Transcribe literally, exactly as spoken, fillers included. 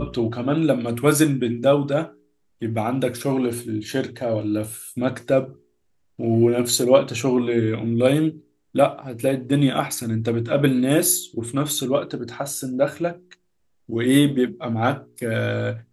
وكمان لما توازن بين ده وده، يبقى عندك شغل في الشركة ولا في مكتب ونفس الوقت شغل اونلاين، لا هتلاقي الدنيا احسن. انت بتقابل ناس وفي نفس الوقت بتحسن دخلك، وايه بيبقى معاك